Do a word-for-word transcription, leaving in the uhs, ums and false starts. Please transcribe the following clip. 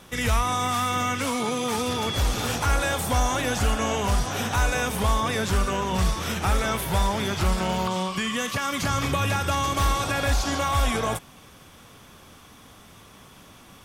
دیگه کم کم باید آماده بشیم آی رو